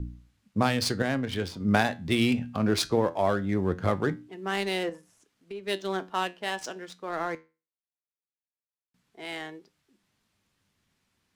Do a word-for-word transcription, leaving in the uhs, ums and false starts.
My Instagram is just Matt D underscore R U recovery. And mine is Be Vigilant Podcast underscore R U. And